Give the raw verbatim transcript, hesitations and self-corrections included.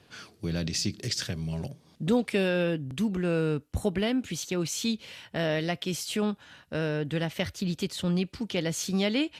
où elle a des cycles extrêmement longs. Donc, euh, double problème, puisqu'il y a aussi euh, la question euh, de la fertilité de son époux qu'elle a signalée.